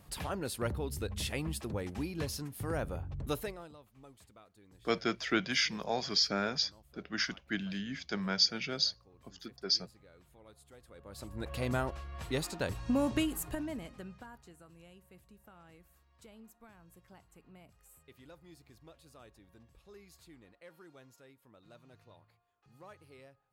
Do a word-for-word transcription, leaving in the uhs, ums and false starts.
Timeless records that changed the way we listen forever. The thing I love most about doing this. But the tradition also says that we should believe the messages of the desert. Followed straight away by something that came out yesterday. More beats per minute than badges on the A fifty-five. James Brown's eclectic mix. If you love music as much as I do, then please tune in every Wednesday from eleven o'clock. Right here